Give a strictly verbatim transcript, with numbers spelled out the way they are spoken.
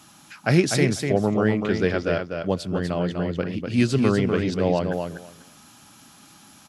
I hate saying, I hate saying former, former Marine because they have that, that once a Marine, always Marine, but he, he is a Marine, but he's no longer.